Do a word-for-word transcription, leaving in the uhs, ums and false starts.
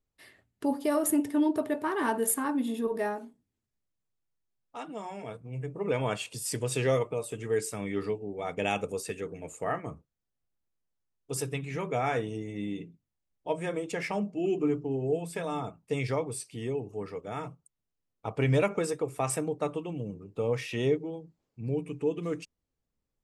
Porque eu sinto que eu não tô preparada, sabe, de jogar. Ah, não, é, não tem problema. Eu acho que se você joga pela sua diversão e o jogo agrada você de alguma forma, você tem que jogar e, obviamente, achar um público, ou sei lá, tem jogos que eu vou jogar, a primeira coisa que eu faço é multar todo mundo. Então eu chego, multo todo o meu time